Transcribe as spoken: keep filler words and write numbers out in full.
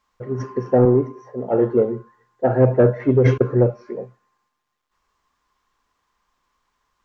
Dies ist bislang nichts von alledem, daher bleibt viele Spekulation.